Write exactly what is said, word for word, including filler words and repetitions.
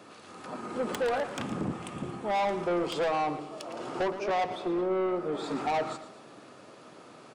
Report. Well, there's um, pork chops here, there's some hot